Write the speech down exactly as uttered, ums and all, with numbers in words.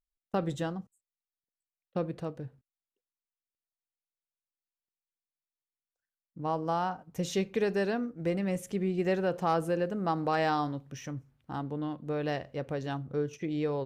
Tabii canım. Tabii tabii. Valla teşekkür ederim. Benim eski bilgileri de tazeledim. Ben bayağı unutmuşum. Ha, bunu böyle yapacağım. Ölçü iyi oldu.